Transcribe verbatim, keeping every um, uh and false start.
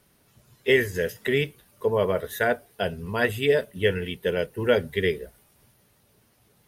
És descrit com a versat en màgia i en literatura grega.